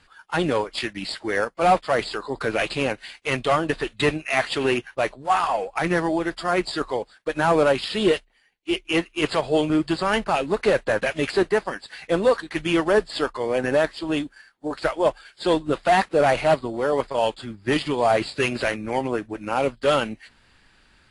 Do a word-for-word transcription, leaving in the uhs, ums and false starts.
I know it should be square, but I'll try circle because I can. And darned if it didn't actually, like, wow, I never would have tried circle. But now that I see it, it, it it's a whole new design pod. Look at that. That makes a difference. And look, it could be a red circle, and it actually works out well. So the fact that I have the wherewithal to visualize things I normally would not have done